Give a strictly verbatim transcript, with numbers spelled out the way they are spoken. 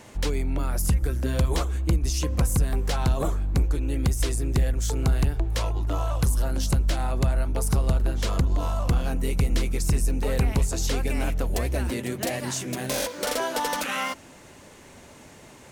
Қоймас секілді енді шипасын тау. Мүмкін емес сезімдерім шынайы қабылдау. Қызғаныштан табарам басқалардан жарылау. Маған деген егер сезімдерім болса шеген артық ойдан дереу бәрін шимәлі.